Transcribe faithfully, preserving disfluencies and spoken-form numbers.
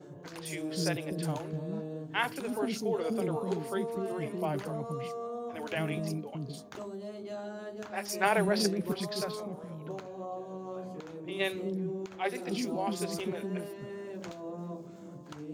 to setting a tone. After the first quarter, the Thunder were zero for eight from three and five turnovers, and they were down eighteen points. That's not a recipe for success on the road. And I think that you lost this game